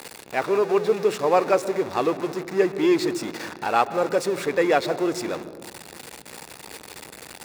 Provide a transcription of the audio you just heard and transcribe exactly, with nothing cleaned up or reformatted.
এখনো পর্যন্ত সবার কাছ থেকে ভালো প্রতিক্রিয়াই পেয়ে এসেছি, আর আপনার কাছেও সেটাই আশা করেছিলাম।